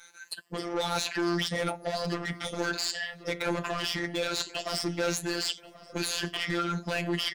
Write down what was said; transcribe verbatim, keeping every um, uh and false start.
With rosters and all the reports that come across your desk, also does this with severe language